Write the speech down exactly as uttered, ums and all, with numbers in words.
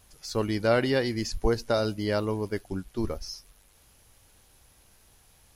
Solidaria y dispuesta al diálogo de culturas.